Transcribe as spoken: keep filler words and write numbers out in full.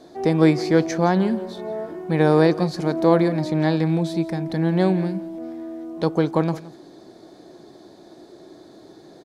Tengo dieciocho años, me gradué del Conservatorio Nacional de Música Antonio Neumann, toco el corno